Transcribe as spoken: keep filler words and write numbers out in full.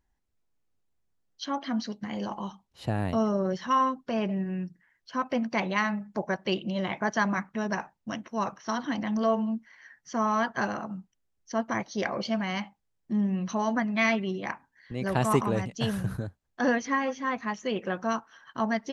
ชอบทำสูตรไหนเหรอ? ใชเอ่ อ ชอบเป็น ชอบเป็นไก่ย่างปกตินี่แหละ ก็จะหมักด้วยแบบเหมือนพวกซอสหอยนางรม ซอส เอ่อ ซอสฝาเขียว ใช่ไหม อืม เพราะว่ามันง่ายดีอะ นี่คลาสสิกเลย แล้วก็เอามาจิ้ม เออ ใช่ ๆ คลาสสิก แล้วก็เอามา จิ